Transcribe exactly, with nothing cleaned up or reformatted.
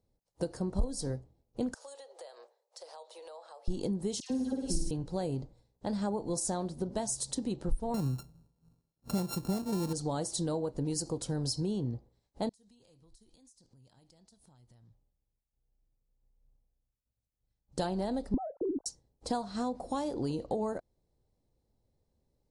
The composer included them to help you know how he envisioned the piece being played and how it will sound the best to be performed. Consequently, it is wise to know what the musical terms mean and to be able to instantly identify them. Dynamic markers tell how quietly or